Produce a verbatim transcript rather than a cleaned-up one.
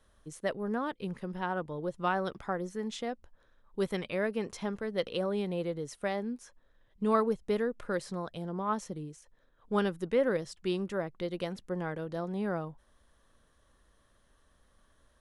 that were not incompatible with violent partisanship, with an arrogant temper that alienated his friends, nor with bitter personal animosities, one of the bitterest being directed against Bernardo del Nero.